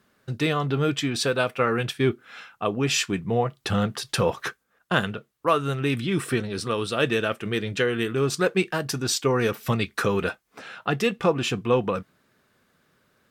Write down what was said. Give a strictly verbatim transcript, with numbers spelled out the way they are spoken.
And Dion DiMuccio said after our interview, "I wish we'd more time to talk." And rather than leave you feeling as low as I did after meeting Jerry Lee Lewis, let me add to the story of Funny Coda. I did publish a blog by